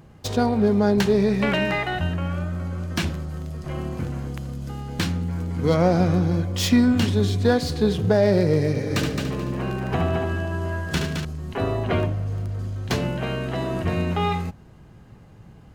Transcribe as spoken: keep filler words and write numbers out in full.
Stormy Monday, but Tuesday's just as bad.